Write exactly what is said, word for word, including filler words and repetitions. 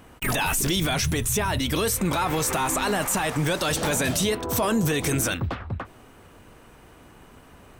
Das Viva Spezial, die größten Bravo-Stars aller Zeiten, wird euch präsentiert von Wilkinson.